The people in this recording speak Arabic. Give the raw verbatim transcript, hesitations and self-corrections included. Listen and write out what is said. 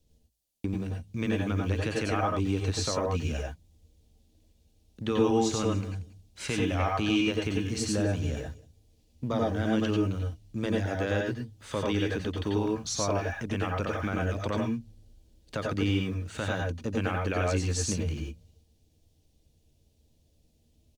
من المملكة العربية السعودية. دروس في العقيدة الإسلامية. برنامج من إعداد فضيلة الدكتور صالح بن عبد الرحمن الأطرم. تقديم فهد بن عبد العزيز السنيدي.